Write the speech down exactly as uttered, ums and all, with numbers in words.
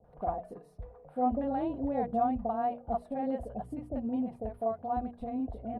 crisis. From Belém, we are joined by Australia's Assistant Minister for Climate Change and